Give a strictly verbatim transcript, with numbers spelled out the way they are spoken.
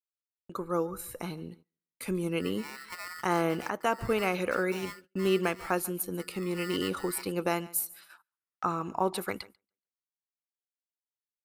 growth and community. And at that point, I had already made my presence in the community, hosting events, um, all different